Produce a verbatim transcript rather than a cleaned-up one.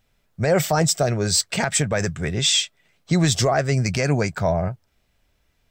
Mayor Feinstein was captured by the British. He was driving the getaway car.